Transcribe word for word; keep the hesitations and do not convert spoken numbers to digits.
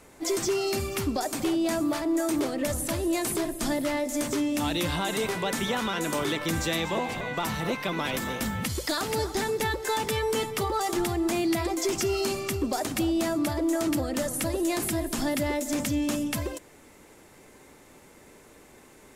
जी बतिया मानो मोर सैया सरफराज जी। अरे हर एक बतिया मानबो लेकिन जयबो बाहरे कमाए ले। काम धंधा करे में करो ने लाज जी। बतिया मानो मोर सैया सरफराज जी।